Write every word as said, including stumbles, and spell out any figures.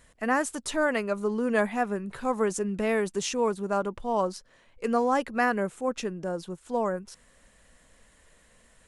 And as the turning of the lunar heaven covers and bears the shores without a pause, in the like manner fortune does with Florence.